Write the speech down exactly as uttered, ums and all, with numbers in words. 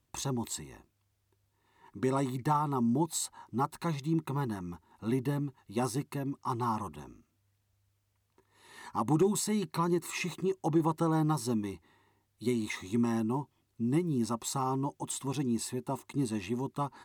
přemoci je. Byla jí dána moc nad každým kmenem, lidem, jazykem a národem. A budou se jí klanět všichni obyvatelé na zemi, jejichž jméno není zapsáno od stvoření světa v knize života